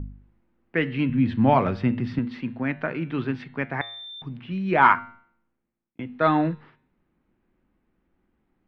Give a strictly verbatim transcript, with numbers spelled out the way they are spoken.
pedindo esmolas entre cento e cinquenta e duzentos e cinquenta reais por dia. Então,